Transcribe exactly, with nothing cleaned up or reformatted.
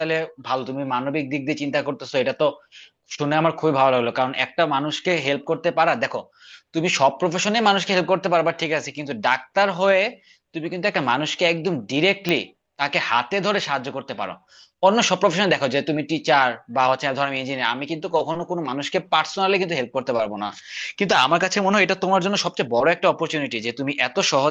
তাহলে ভালো, তুমি মানবিক দিক দিয়ে চিন্তা করতেছো, এটা তো শুনে আমার খুবই ভালো লাগলো। কারণ একটা মানুষকে হেল্প করতে পারা, দেখো তুমি সব প্রফেশনে মানুষকে হেল্প করতে পারবা ঠিক আছে, কিন্তু ডাক্তার হয়ে তুমি কিন্তু একটা মানুষকে একদম ডিরেক্টলি তাকে হাতে ধরে সাহায্য করতে পারো। অন্য সব প্রফেশনে দেখো যে তুমি টিচার বা হচ্ছে ধরো আমি ইঞ্জিনিয়ার, আমি কিন্তু কখনো কোনো মানুষকে পার্সোনালি কিন্তু হেল্প করতে পারবো না। কিন্তু আমার কাছে মনে হয় এটা তোমার জন্য সবচেয়ে বড় একটা অপরচুনিটি যে তুমি এত সহজ